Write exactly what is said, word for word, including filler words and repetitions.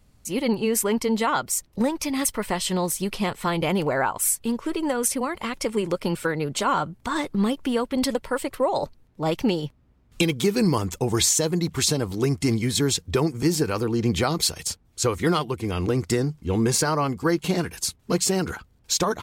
You didn't use LinkedIn Jobs. LinkedIn has professionals you can't find anywhere else, including those who aren't actively looking for a new job, but might be open to the perfect role, like me. In a given month, over seventy percent of LinkedIn users don't visit other leading job sites. So if you're not looking on LinkedIn, you'll miss out on great candidates, like Sandra. Start